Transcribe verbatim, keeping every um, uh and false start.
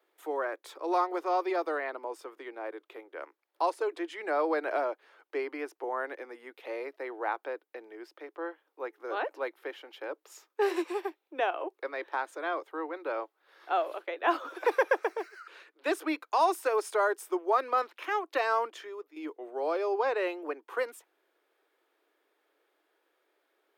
for it, along with all the other animals of the United Kingdom. Also, did you know when a baby is born in the U K, they wrap it in newspaper, like the what? like fish and chips? No. And they pass it out through a window. Oh, okay, no. This week also starts the one-month countdown to the royal wedding when Prince